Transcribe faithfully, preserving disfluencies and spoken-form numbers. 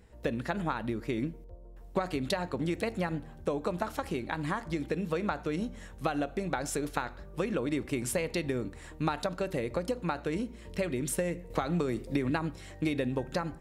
tỉnh Khánh Hòa điều khiển. Qua kiểm tra cũng như test nhanh, tổ công tác phát hiện anh Hát dương tính với ma túy và lập biên bản xử phạt với lỗi điều khiển xe trên đường mà trong cơ thể có chất ma túy theo điểm C khoảng mười điều năm Nghị định một trăm